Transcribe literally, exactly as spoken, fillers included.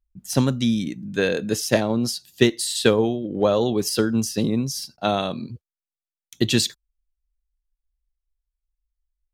some of the the the sounds fit so well with certain scenes. Um, it just